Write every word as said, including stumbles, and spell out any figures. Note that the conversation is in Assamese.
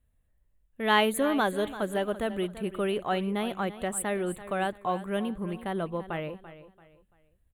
ৰাইজৰ মাজত সজাগতা বৃদ্ধি কৰি অন্যায় অত্যাচাৰ ৰোধ কৰাত অগ্ৰণী ভূমিকা লব পাৰে